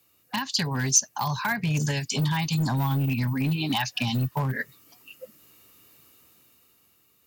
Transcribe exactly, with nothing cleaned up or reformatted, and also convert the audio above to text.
Afterwards, al-Harbi lived in hiding along the Iranian-Afghani border.